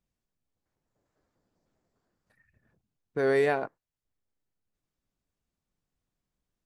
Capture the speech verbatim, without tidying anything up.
Se veía